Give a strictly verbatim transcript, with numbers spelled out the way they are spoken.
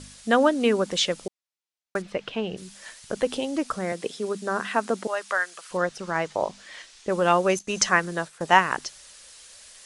No one knew what the ship was or whence it came, but the king declared that he would not have the boy burned before its arrival. There would always be time enough for that.